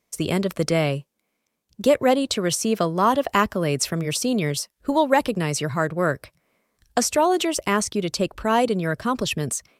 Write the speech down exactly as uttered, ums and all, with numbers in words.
It's the end of the day. Get ready to receive a lot of accolades from your seniors who will recognize your hard work. Astrologers ask you to take pride in your accomplishments